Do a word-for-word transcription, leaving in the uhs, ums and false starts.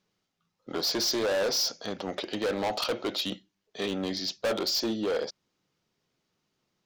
Le C C A S est donc également très petit, et il n'existe pas de C I A S.